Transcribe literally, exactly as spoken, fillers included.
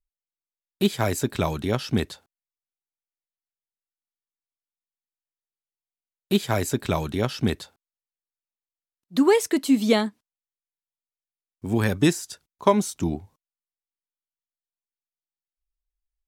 Ich heiße Claudia Schmidt. Ich heiße Claudia Schmidt. D'où est-ce que tu viens? Woher bist, kommst du?